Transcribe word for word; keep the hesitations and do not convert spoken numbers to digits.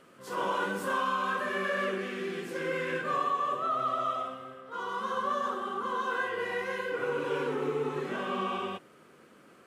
천사들이 즐거워 할렐루야.